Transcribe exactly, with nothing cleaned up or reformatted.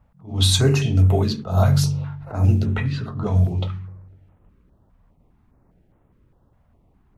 who was searching the boys' bags, found the piece of gold.